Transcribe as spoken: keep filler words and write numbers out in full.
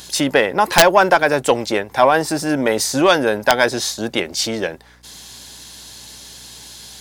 七倍。那台湾大概在中间，台湾是是每十万人大概是十点七人。